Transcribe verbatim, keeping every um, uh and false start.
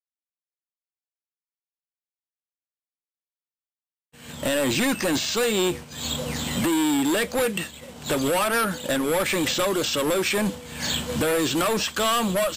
And as you can see, the liquid, the water and washing soda solution, there is no scum whatsoever.